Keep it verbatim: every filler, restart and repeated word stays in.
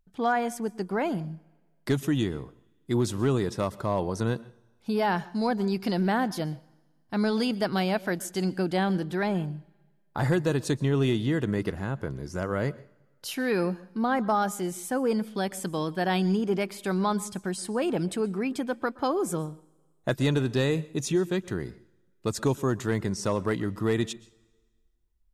Ply us with the grain. Good for you. It was really a tough call, wasn't it? Yeah, more than you can imagine. I'm relieved that my efforts didn't go down the drain. I heard that it took nearly a year to make it happen. Is that right? True. My boss is so inflexible that I needed extra months to persuade him to agree to the proposal. At the end of the day, it's your victory. Let's go for a drink and celebrate your great achievement.